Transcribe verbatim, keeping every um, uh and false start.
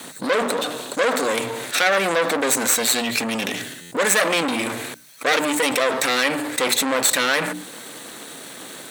Local. Locally, highlighting local businesses in your community. What does that mean to you? A lot of you think, oh, time, takes too much time.